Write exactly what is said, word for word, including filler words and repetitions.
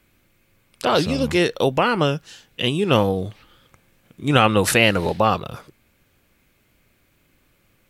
Oh, so, you look at Obama, and you know, you know, I'm no fan of Obama.